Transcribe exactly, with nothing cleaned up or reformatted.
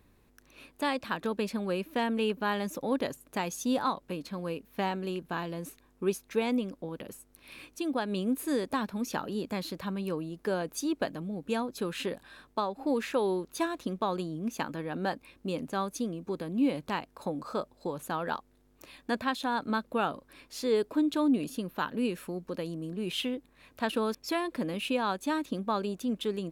在塔州被称为 Family Violence Orders， 在西澳被称为 Family Violence Restraining Orders。尽管名字大同小异，但是他们有一个基本的目标，就是保护受家庭暴力影响的人们免遭进一步的虐待、恐吓或骚扰。Natasha McGraw 是昆州女性法律服务部的一名律师。她说，虽然可能需要家庭暴力禁制令